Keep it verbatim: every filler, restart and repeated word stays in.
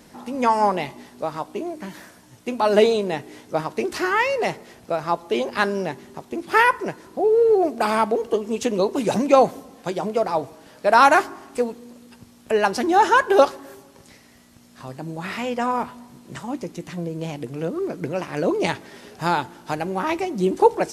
tiếng Nho nè, rồi học tiếng tiếng Bali nè, rồi học tiếng Thái nè, rồi học tiếng Anh nè, học tiếng Pháp nè, đa bốn từ sinh ngữ phải dọng vô, phải dọng vô đầu. Cái đó đó, kêu làm sao nhớ hết được. Hồi năm ngoái đó, nói cho chị Thăng đi nghe, đừng lớn, đừng là lớn nha. À, hồi năm ngoái cái Diễm Phúc là